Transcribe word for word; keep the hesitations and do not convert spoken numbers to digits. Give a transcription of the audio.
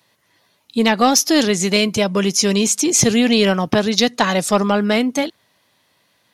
In agosto i residenti abolizionisti si riunirono per rigettare formalmente